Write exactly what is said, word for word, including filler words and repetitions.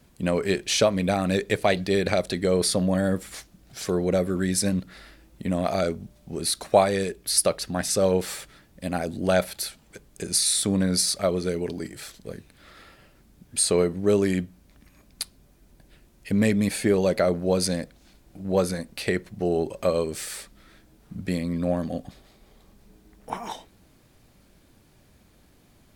you know, it shut me down. If I did have to go somewhere f- for whatever reason, you know, I was quiet, stuck to myself, and I left as soon as I was able to leave. Like, so it really, it made me feel like I wasn't, wasn't capable of being normal. Wow.